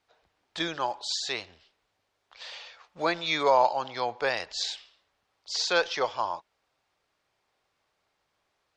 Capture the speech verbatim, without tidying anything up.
do not sin. When you are on your beds, search your heart.